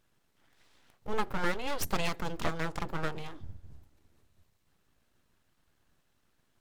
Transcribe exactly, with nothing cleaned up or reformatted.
Una colònia estaria contra una altra colònia.